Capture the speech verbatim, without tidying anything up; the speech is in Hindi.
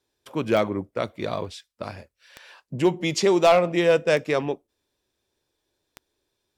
उसको जागरूकता की आवश्यकता है। जो पीछे उदाहरण दिया जाता है कि अमुक